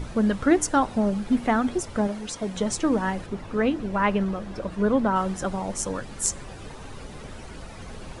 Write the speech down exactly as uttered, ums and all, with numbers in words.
When the prince got home, he found his brothers had just arrived with great wagon loads of little dogs of all sorts.